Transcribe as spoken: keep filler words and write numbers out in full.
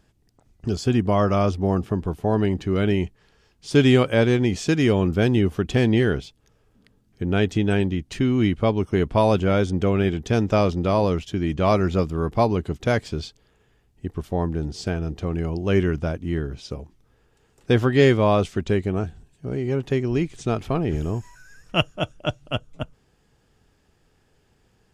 The city barred Osborne from performing to any city at any city-owned venue for ten years. In nineteen ninety-two, he publicly apologized and donated ten thousand dollars to the Daughters of the Republic of Texas. He performed in San Antonio later that year, so they forgave Oz for taking a, well, you got to take a leak. It's not funny, you know.